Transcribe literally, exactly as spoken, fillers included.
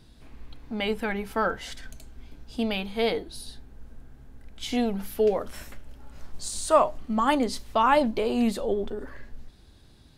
May thirty-first, he made his. June fourth. So, mine is five days older.